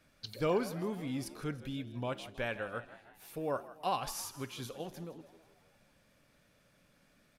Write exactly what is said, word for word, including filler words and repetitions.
those movies could be much better for us, which is ultimately